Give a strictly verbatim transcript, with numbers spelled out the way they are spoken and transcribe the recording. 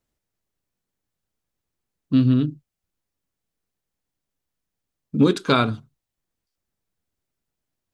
Uhum. Muito caro.